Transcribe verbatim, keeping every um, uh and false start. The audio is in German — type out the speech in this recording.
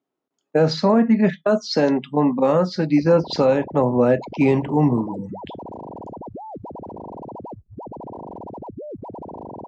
Das heutige Stadtzentrum war zu dieser Zeit noch weitgehend unbewohnt.